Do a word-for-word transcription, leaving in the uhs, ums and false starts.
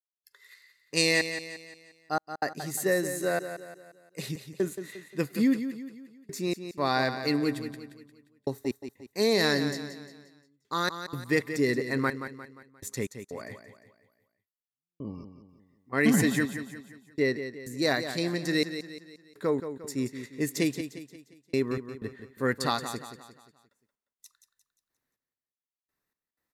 And uh, he says, uh, he says the future five in which and I'm evicted and my money is taken away. Hmm. Marty says you're evicted. Yeah, I came into the co-royalty is taking neighborhood for a toxic.